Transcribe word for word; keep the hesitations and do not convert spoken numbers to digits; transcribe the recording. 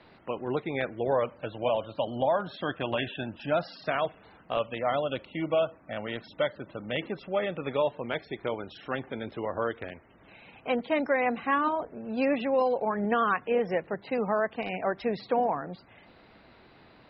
but we're looking at Laura as well. Just a large circulation just south of the island of Cuba, and we expect it to make its way into the Gulf of Mexico and strengthen into a hurricane. And Ken Graham, how usual or not is it for two hurricane or two storms